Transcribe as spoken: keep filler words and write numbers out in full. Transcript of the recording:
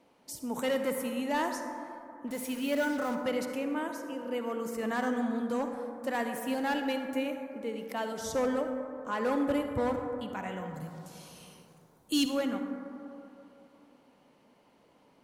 Mujeres decididas decidieron romper esquemas y revolucionaron un mundo tradicionalmente dedicado solo al hombre, por y para el hombre. Y bueno,